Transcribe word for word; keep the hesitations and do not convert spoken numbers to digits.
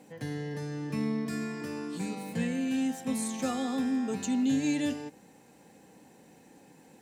Your faith was strong, but you needed